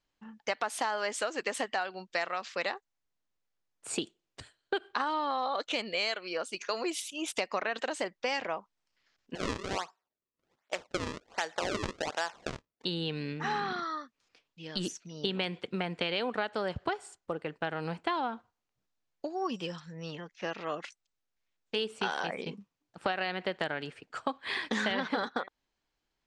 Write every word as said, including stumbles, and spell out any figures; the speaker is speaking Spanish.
¿Te ha pasado eso? ¿Se te ha saltado algún perro afuera? Sí. ¡Oh, qué nervios! ¿Y cómo hiciste a correr tras el perro? No, es que saltó un perrazo. Y, mm, ¡Ah! y, Dios y me, mío. ent- me enteré un rato después porque el perro no estaba. Uy, Dios mío, qué horror. Sí, sí, sí, sí. Ay. Fue realmente terrorífico. Se-